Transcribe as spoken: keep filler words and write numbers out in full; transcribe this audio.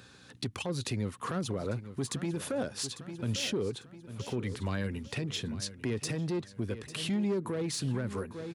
Depositing of Crasweller was to be the first, and should, according to my own intentions, be attended with a peculiar grace and reverence,